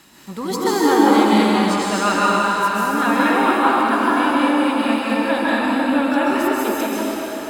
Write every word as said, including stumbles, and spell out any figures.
どうしたらなるねそしたらそんなあれはあったらね解決させちゃった